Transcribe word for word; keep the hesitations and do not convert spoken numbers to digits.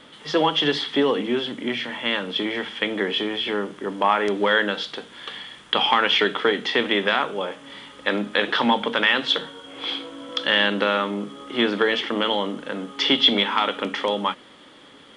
He said, I want you to just feel it. Use, use your hands, use your fingers, use your, your body awareness to, to harness your creativity that way and, and come up with an answer. And um, he was very instrumental in, in teaching me how to control my